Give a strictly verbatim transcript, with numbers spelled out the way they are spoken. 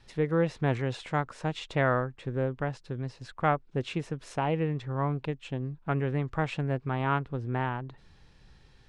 These vigorous measures struck such terror to the breast of Missus Krupp that she subsided into her own kitchen under the impression that my aunt was mad.